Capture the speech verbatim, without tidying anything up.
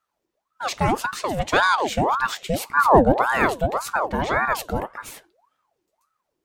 Mieszkańcy przyzwyczaili się do ścisku swego dojazdu do cmentarza Ascurnas.